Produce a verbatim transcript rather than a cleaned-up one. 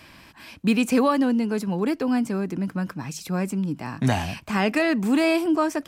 미리 재워놓는 거 좀 오랫동안 재워두면 그만큼 맛이 좋아집니다. 네. 닭을 물에 헹궈서